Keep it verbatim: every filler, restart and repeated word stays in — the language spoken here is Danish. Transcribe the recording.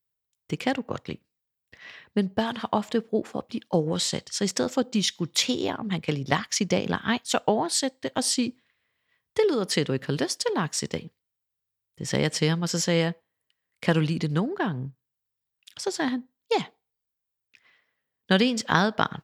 Det kan du godt lide. Men børn har ofte brug for at blive oversat. Så i stedet for at diskutere, om han kan lide laks i dag eller ej, så oversæt det og sig, det lyder til, at du ikke har lyst til laks i dag. Det sagde jeg til ham, og så sagde jeg, kan du lide det nogle gange? Og så sagde han, ja. Når det er ens eget barn,